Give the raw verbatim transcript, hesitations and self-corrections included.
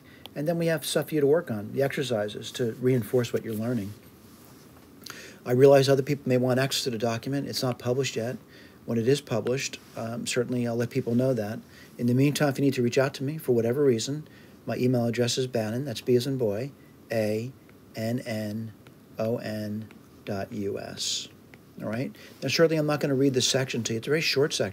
And then we have stuff for you to work on, the exercises to reinforce what you're learning. I realize other people may want access to the document. It's not published yet. When it is published, um, certainly I'll let people know that. In the meantime, if you need to reach out to me for whatever reason, my email address is Bannon, that's B as in boy, A N N O N dot U S. All right? Now, certainly I'm not going to read this section to you. It's a very short section.